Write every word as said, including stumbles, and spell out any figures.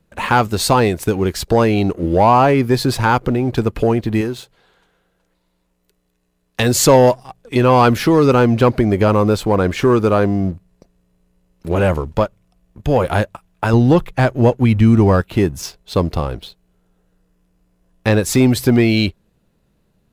have the science that would explain why this is happening to the point it is. And so, you know, I'm sure that I'm jumping the gun on this one. I'm sure that I'm whatever. But, boy, I, I look at what we do to our kids sometimes. And it seems to me